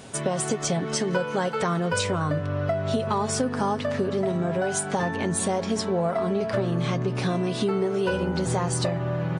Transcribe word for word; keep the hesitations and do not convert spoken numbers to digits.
best attempt to look like Donald Trump. He also called Putin a murderous thug and said his war on Ukraine had become a humiliating disaster.